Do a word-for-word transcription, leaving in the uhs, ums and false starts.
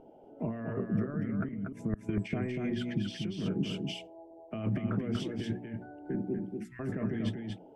are very good for the Chinese consumers uh, because it, it, it, foreign companies